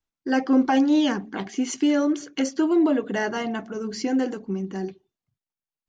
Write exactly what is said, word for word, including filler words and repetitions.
La compañía Praxis Films estuvo involucrada en la producción del documental.